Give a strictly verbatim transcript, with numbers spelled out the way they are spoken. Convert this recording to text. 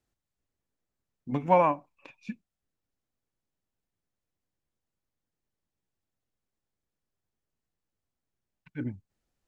Donc voilà. Si- Très bien.